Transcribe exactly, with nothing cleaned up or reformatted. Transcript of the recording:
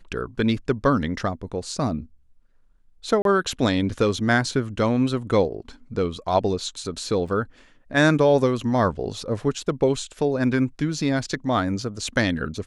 nectar beneath the burning tropical sun. So are explained those massive domes of gold, those obelisks of silver, and all those marvels of which the boastful and enthusiastic minds of the Spaniards of